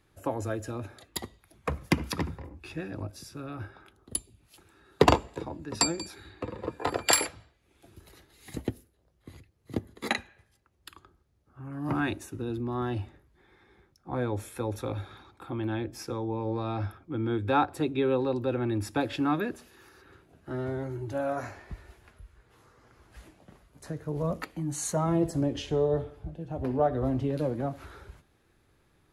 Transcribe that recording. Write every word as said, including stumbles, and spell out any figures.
falls out of. Okay, let's uh, pop this out. All right, so there's my oil filter coming out. So we'll uh, remove that, take you a little bit of an inspection of it, and uh, take a look inside to make sure. I did have a rag around here, there we go.